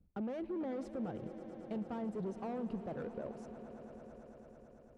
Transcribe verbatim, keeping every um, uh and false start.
A man who marries for money and finds it is all in Confederate bills.